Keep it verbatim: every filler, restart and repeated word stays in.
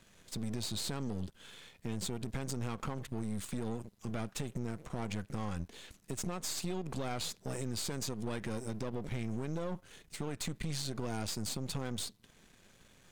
to be disassembled. And so it depends on how comfortable you feel about taking that project on. It's not sealed glass in the sense of like a, a double pane window. It's really two pieces of glass, and sometimes